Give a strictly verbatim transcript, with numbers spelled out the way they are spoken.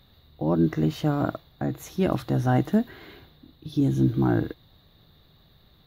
ordentlicher als hier auf der Seite. Hier sind mal